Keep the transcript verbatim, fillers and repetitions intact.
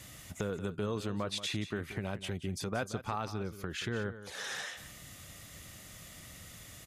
the, the bills are much cheaper if you're not drinking. So that's a positive for sure.